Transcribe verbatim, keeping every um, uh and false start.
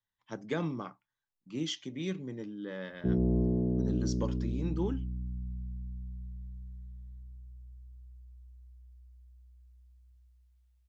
هتجمّع جيش كبير من ال من الإسبرطيين دول